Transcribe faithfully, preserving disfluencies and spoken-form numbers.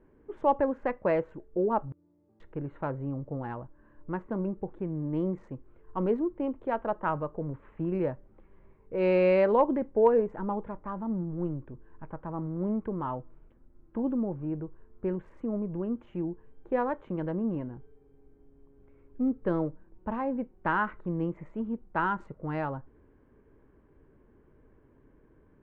não só pelo sequestro ou abuso que eles faziam com ela, mas também porque Nancy, ao mesmo tempo que a tratava como filha, é, logo depois a maltratava muito, a tratava muito mal, tudo movido pelo ciúme doentio que ela tinha da menina. Então, para evitar que Nancy se irritasse com ela,